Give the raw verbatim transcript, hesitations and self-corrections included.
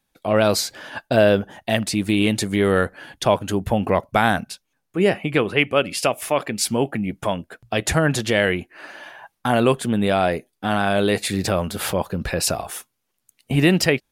or else um, M T V interviewer talking to a punk rock band. But yeah, he goes, "Hey buddy, stop fucking smoking, you punk." I turned to Jerry and I looked him in the eye and I literally told him to fucking piss off. He didn't take